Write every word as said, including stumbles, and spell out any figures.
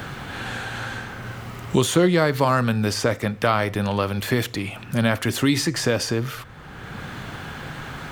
Well, Sergei Varman the Second died in eleven fifty, and after three successive